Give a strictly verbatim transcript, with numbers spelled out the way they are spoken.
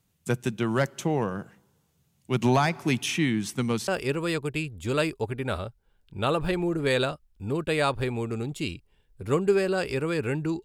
that the director would likely choose the most ఇరవై ఒకటి July ఒకటిన నలభై మూడు వేల నూట యాభై మూడు నుంచి రెండు వేల ఇరవై రెండు